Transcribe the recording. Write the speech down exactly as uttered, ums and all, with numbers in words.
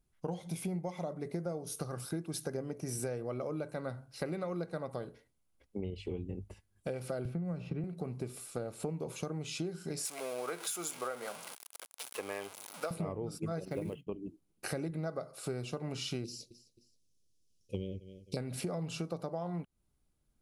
رحت فين بحر قبل كده واسترخيت واستجميت ازاي؟ ولا اقول لك انا، خليني اقول لك انا طيب. ماشي، قول لي انت. آه، في ألفين وعشرين كنت في فندق في شرم الشيخ اسمه ريكسوس بريميوم. تمام. ده في منطقة معروف اسمها جدا، ده خليج مشهور جدا. خليج نبأ في شرم الشيخ. تمام. كان في أنشطة طبعا.